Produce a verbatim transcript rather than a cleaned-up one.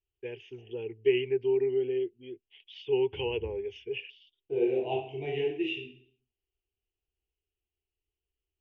Dersizler. Beyne doğru böyle bir soğuk hava dalgası. Ee, aklıma geldi şimdi.